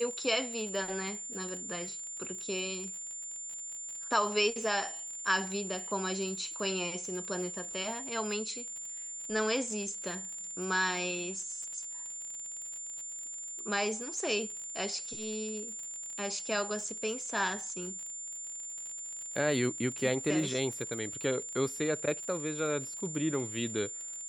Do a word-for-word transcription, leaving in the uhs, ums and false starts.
o que é vida, né? Na verdade. Porque talvez a, a vida como a gente conhece no planeta Terra realmente não exista. Mas... Mas não sei. Acho que... Acho que é algo a se pensar, assim. É, e o, e o que é a inteligência também. Porque eu, eu sei até que talvez já descobriram vida